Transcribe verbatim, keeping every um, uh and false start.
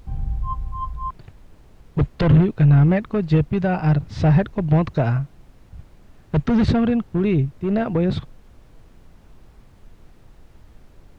उत्तर हुई कना मेद को जेपिदा और साहेद को बंद का अतु दिसम रिन कुड़ी तीना बयस